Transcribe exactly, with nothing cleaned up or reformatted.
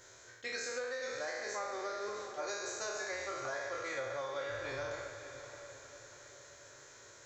ठीक है। सिमिलरली अगर ब्लैक के साथ होगा तो अगर इस तरह से कहीं पर ब्लैक पर कहीं रखा होगा या फिर इधर